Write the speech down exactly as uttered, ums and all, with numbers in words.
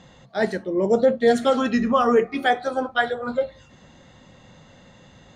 আচ্ছা তো লগতে ট্রান্সফার করে দি দিব আর পঁচাশি হাজার পাইলে আপনাকে